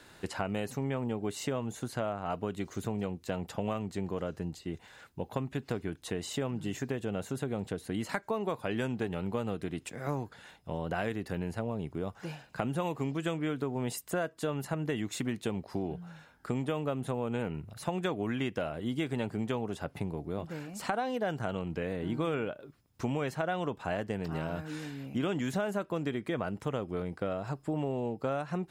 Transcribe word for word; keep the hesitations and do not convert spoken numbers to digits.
자매 숙명여고 시험 수사, 아버지 구속영장, 정황 증거라든지 뭐 컴퓨터 교체, 시험지, 휴대전화, 수서경찰서 이 사건과 관련된 연관어들이 쭉 어, 나열이 되는 상황이고요. 네. 감성어 긍부정 비율도 보면 십사 점 삼 대 육십일 점 구. 음. 긍정 감성어는 성적 올리다. 이게 그냥 긍정으로 잡힌 거고요. 네. 사랑이란 단어인데 이걸 부모의 사랑으로 봐야 되느냐. 아, 예, 예. 이런 유사한 사건들이 꽤 많더라고요. 그러니까 학부모가 한,